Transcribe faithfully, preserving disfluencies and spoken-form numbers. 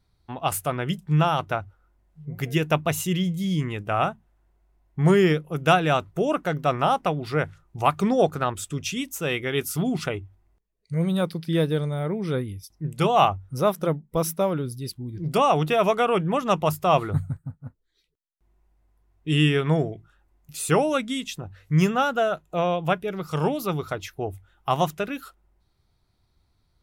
остановить НАТО где-то посередине, да? Мы дали отпор, когда НАТО уже в окно к нам стучится и говорит: слушай, у меня тут ядерное оружие есть. Да. Завтра поставлю, здесь будет. Да, у тебя в огороде можно поставлю? И, ну, все логично. Не надо, э, во-первых, розовых очков, а во-вторых,